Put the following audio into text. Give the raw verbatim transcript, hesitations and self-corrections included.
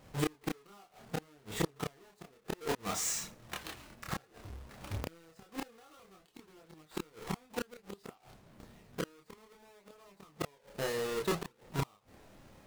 状況がこのように紹介をされております。はい、えー、昨年長野さん来ていただきまして大変好評でした。えー、その後も長野さんと、えー、ちょっとまあ